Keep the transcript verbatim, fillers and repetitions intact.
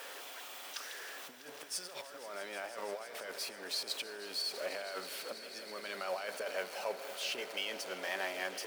This is a hard one. I mean, I have a wife, I have two younger sisters, I have amazing women in my life that have helped shape me into the man I am today.